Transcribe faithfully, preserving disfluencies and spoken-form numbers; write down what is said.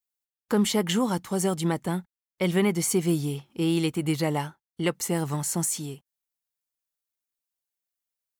Comme chaque jour à trois heures du matin, elle venait de s'éveiller et il était déjà là, l'observant sans ciller.